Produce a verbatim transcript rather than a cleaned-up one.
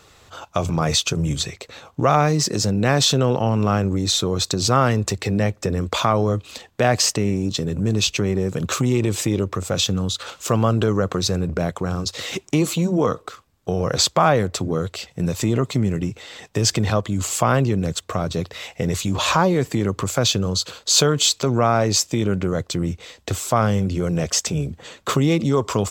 of Maestro Music. Rise is a national online resource designed to connect and empower backstage and administrative and creative theater professionals from underrepresented backgrounds. If you work or aspire to work in the theater community, this can help you find your next project. And if you hire theater professionals, search the Rise Theater Directory to find your next team. Create your profile